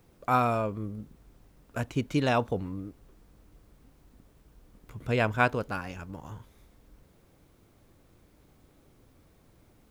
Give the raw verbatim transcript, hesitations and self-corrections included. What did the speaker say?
อาทิตย์ที่แล้วผมผมพยายามฆ่าตัวตายครับหมอ